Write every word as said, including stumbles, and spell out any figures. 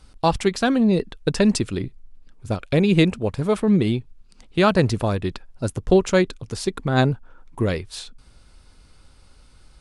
After examining it attentively, without any hint whatever from me, he identified it as the portrait of the sick man, Graves.